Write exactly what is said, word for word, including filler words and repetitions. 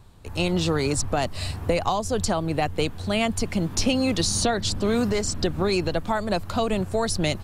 Injuries, but they also tell me that they plan to continue to search through this debris. The Department of Code Enforcement